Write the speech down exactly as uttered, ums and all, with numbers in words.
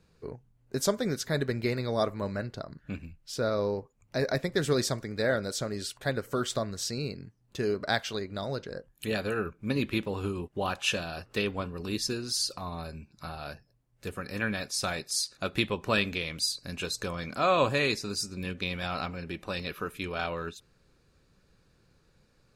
it's something that's kind of been gaining a lot of momentum. Mm-hmm. So I, I think there's really something there, and that Sony's kind of first on the scene to actually acknowledge it. Yeah, there are many people who watch uh, day one releases on uh, different internet sites of people playing games and just going, oh, hey, so this is the new game out. I'm going to be playing it for a few hours.